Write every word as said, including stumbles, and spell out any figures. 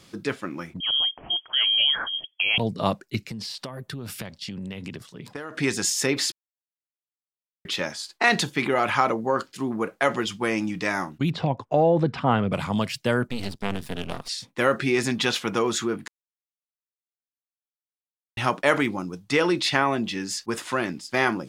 differently. Up, it can start to affect you negatively. Therapy is a safe space for your chest and to figure out how to work through whatever's weighing you down. We talk all the time about how much therapy has benefited us. Therapy isn't just for those who have help everyone with daily challenges with friends, family,